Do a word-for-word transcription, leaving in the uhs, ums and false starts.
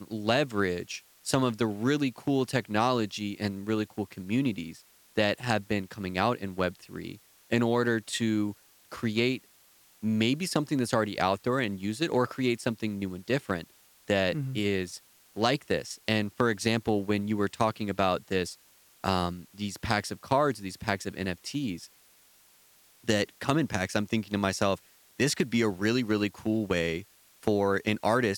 leverage some of the really cool technology and really cool communities that have been coming out in Web three in order to create maybe something that's already out there and use it, or create something new and different that mm-hmm. is like this. And for example, when you were talking about this, um, these packs of cards, these packs of N F Ts that come in packs, I'm thinking to myself, this could be a really, really cool way for an artist